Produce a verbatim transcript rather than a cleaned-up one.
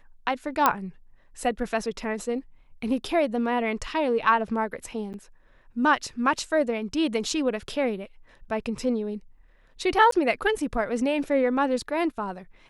"I'd forgotten," said Professor Tennyson, and he carried the matter entirely out of Margaret's hands, much, much further indeed than she would have carried it, by continuing, "She tells me that Quincyport was named for your mother's grandfather,